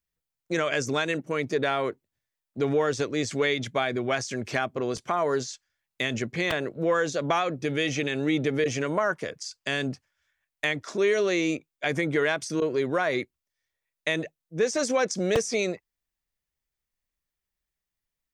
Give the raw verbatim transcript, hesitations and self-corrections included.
you know, as Lenin pointed out, the wars at least waged by the Western capitalist powers and Japan, wars about division and redivision of markets. And, and clearly, I think you're absolutely right. And this is what's missing